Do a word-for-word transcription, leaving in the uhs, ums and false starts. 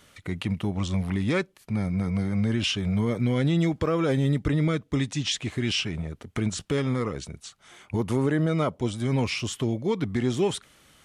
каким-то образом влиять на, на, на решение, но, но они не управляют, они не принимают политических решений. Это принципиальная разница. Вот во времена после девяносто шестого года Березовский